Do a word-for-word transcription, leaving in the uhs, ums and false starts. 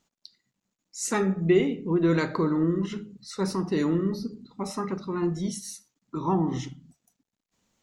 cinq B rue de la Collonge, soixante et onze, trois cent quatre-vingt-dix, Granges